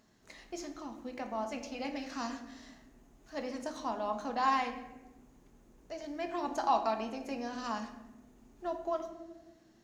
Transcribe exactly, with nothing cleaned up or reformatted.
ดิฉันขอคุยกับบอสอีกทีได้ไหมคะเผื่อดิฉันจะขอร้องเขาได้ดิฉันไม่พร้อมจะออกตอนนี้จริงๆอะค่ะรบกวน